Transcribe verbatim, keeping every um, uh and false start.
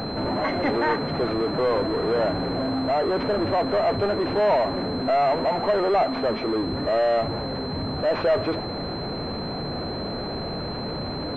Because of the build, yeah. Uh, yeah, it's going to be fun. I've done, I've done it before. Uh, I'm, I'm quite relaxed, actually. Uh, that's I've just